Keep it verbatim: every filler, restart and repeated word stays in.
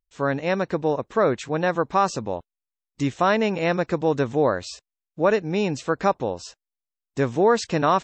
for an amicable approach whenever possible. Defining amicable divorce. What it means for couples. Divorce can often